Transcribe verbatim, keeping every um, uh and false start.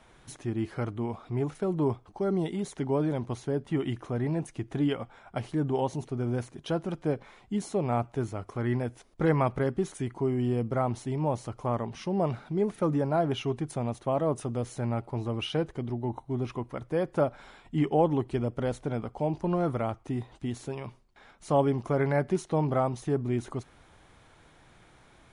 Richardu Milfeldu, kojem je iste godine posvetio i klarinetski trio, a hiljadu osamsto devedeset četvrte i sonate za klarinet. Prema prepisci koju je Brahms imao sa Klarom Schumann, Milfeld je najviše uticao na stvaraoca da se nakon završetka drugog gudačkog kvarteta i odluke da prestane da komponuje vrati pisanju. Sa ovim klarinetistom Brahms je blisko